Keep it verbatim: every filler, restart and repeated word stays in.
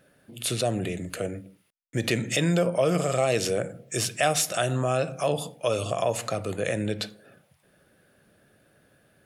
zusammenleben können. Mit dem Ende eurer Reise ist erst einmal auch eure Aufgabe beendet.